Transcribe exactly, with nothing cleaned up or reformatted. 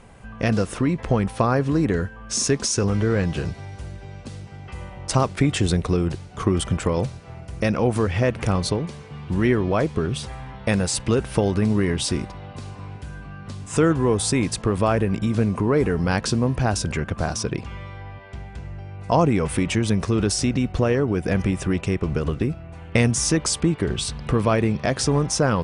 and a three point five liter six-cylinder engine. Top features include cruise control, an overhead console, rear wipers, and a split folding rear seat. Third row seats provide an even greater maximum passenger capacity. Audio features include a C D player with M P three capability and six speakers, providing excellent sound